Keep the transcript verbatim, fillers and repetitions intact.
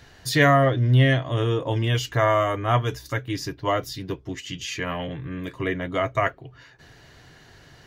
Rosja nie omieszka nawet w takiej sytuacji dopuścić się kolejnego ataku.